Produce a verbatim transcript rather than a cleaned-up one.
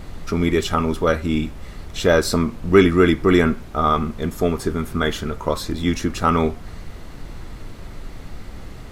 social media channels where he shares some really, really brilliant, um, informative information across his YouTube channel.